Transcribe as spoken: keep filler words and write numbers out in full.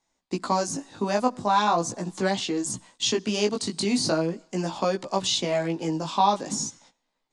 because whoever plows and threshes should be able to do so in the hope of sharing in the harvest.